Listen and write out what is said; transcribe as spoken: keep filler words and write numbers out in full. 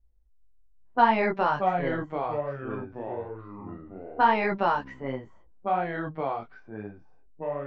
Fireboxes. Fireboxes. Fireboxes. Fireboxes.